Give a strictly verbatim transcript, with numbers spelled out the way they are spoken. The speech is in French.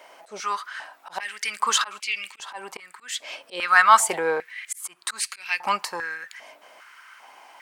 toujours rajouter une couche, rajouter une couche, rajouter une couche. Et vraiment, c'est, le, c'est tout ce que raconte... Euh,